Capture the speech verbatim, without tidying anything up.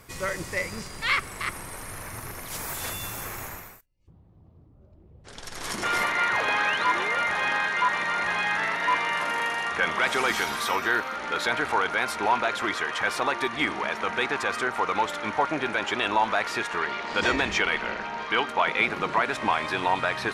certain things. Congratulations, soldier. The Center for Advanced Lombax Research has selected you as the beta tester for the most important invention in Lombax history, the Dimensionator, built by eight of the brightest minds in Lombax history.